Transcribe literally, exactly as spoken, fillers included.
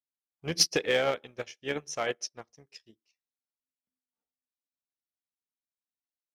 Nützte er in der schweren Zeit nach dem Krieg.